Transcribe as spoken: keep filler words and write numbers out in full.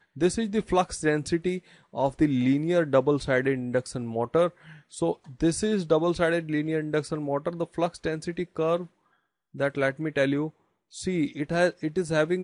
This is the flux density of the linear double-sided induction motor. So this is double-sided linear induction motor. The flux density curve, that let me tell you, see, it has it is having